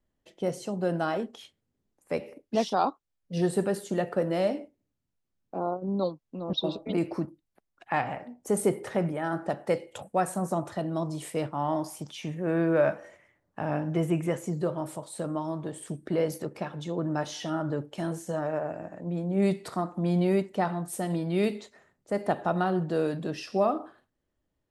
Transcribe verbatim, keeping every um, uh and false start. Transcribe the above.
application de Nike. Fait que je D'accord. je sais pas si tu la connais. Euh, non, non, j'ai Bon, jamais écoute, euh, tu sais, c'est très bien. Tu as peut-être trois cents entraînements différents. Si tu veux euh, euh, des exercices de renforcement, de souplesse, de cardio, de machin, de quinze euh, minutes, trente minutes, quarante-cinq minutes. Tu sais, tu as pas mal de, de choix.